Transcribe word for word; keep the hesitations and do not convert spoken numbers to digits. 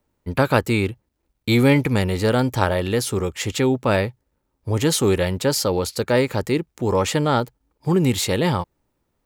इव्हँटाखातीर event मॅनेजरान थारायल्ले सुरक्षेचे उपाय म्हज्या सोयऱ्यांच्या सवस्तकायेखातीर पुरोशे नात म्हूण निरशेलें हांव.